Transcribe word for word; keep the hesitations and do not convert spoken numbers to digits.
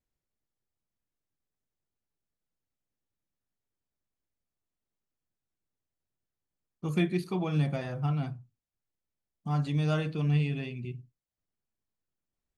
तो फिर किसको बोलने का यार, है ना। हाँ, जिम्मेदारी तो नहीं रहेंगी।